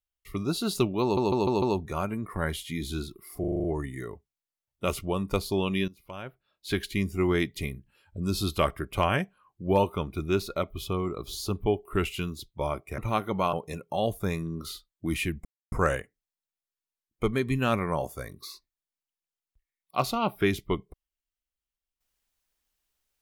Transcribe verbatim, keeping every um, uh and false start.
For this is the will of, will of God in Christ Jesus for you. That's First Thessalonians five, sixteen through eighteen. And this is Doctor Ty. Welcome to this episode of Simple Christians Podcast. Talk about in all things we should pray, but maybe not in all things. I saw a Facebook